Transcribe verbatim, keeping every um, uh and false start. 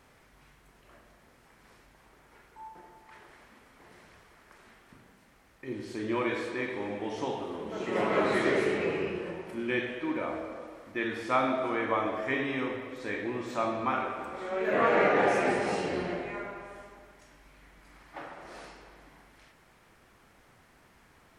El Señor esté con vosotros. Lectura del Santo Evangelio según San Marcos.